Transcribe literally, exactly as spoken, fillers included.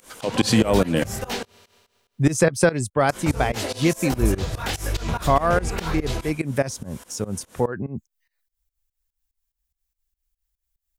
Hope to see y'all in there. This episode is brought to you by Jiffy Lube. Cars can be a big investment, so it's important